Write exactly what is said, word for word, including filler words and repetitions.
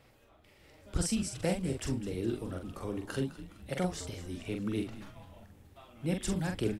Præcis hvad Neptun lavede under den kolde krig, er dog stadig hemmeligt. Neptun har gennem